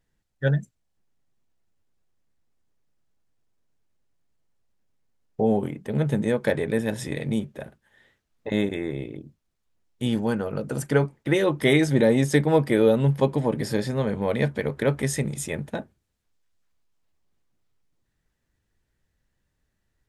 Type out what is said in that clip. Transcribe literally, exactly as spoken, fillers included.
Uy, tengo entendido que Ariel es la sirenita. Eh, y bueno, lo otro creo, creo que es, mira, ahí estoy como que dudando un poco porque estoy haciendo memoria, pero creo que es Cenicienta.